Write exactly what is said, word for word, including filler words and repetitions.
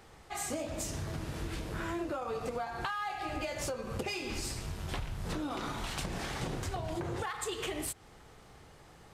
That's it. I'm going to where I can get some peace. Oh, ratty cons-